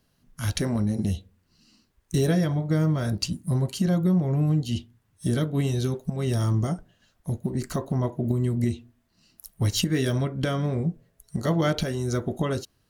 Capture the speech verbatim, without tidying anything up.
ate munene. Era yamugamba nti omukira gwe mulungi era guyinza okumuyamba okubikka ku makugunyu ge. Wakibe yamuddamu nga bw'atayinza kukola